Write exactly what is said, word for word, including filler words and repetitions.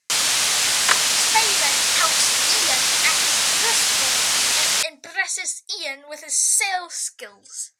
Faven helps Ian act impressive and impresses Ian with his sales skills.